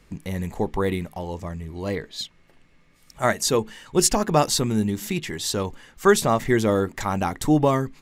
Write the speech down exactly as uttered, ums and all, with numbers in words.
and incorporating all of our new layers. All right, so let's talk about some of the new features. So first off, here's our Condoc toolbar.